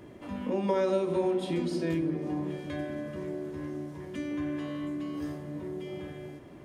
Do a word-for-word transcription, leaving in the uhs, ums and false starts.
Oh my love, won't you stay with me?